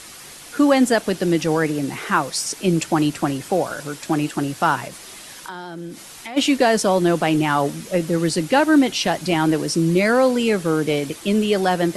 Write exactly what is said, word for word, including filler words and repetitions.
who ends up with the majority in the House in twenty twenty-four or twenty twenty-five. Um, as you guys all know by now, uh, there was a government shutdown that was narrowly averted in the eleventh